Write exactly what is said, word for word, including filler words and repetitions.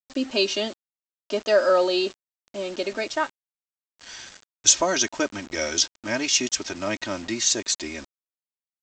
be patient, get there early, and get a great shot. As far as equipment goes, Maddie shoots with a Nikon D sixty and